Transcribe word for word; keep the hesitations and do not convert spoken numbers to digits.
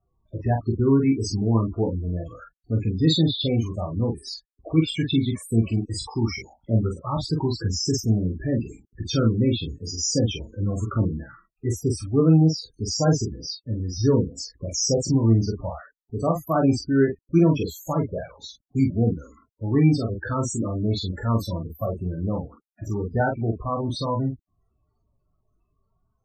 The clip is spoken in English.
Adaptability is more important than ever. When conditions change without notice, quick strategic thinking is crucial, and with obstacles consistently impending, determination is essential in overcoming them. It's this willingness, decisiveness, and resilience that sets Marines apart. With our fighting spirit, we don't just fight battles, we win them. Marines are the constant our nation counts on to fight the unknown, and through adaptable problem solving,